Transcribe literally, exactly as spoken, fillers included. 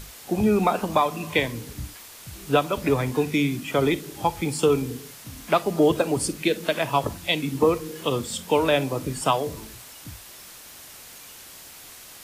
cũng như mã thông báo đi kèm. Giám đốc điều hành công ty Charles Hoskinson đã công bố tại một sự kiện tại Đại học Edinburgh ở Scotland vào thứ Sáu.